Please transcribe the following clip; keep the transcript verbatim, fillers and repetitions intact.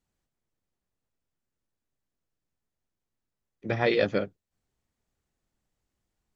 ده حقيقة فعلا.